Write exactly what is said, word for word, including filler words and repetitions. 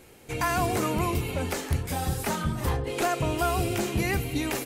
out on the roof. Clap along if you